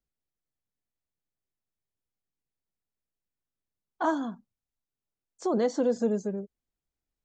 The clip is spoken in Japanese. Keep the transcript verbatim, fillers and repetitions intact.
ああ、そうね、するするする。